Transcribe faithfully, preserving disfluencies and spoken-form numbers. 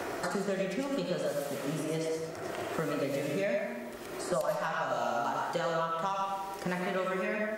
two thirty-two because that's the easiest for me to do here. So I have a Dell laptop connected over here.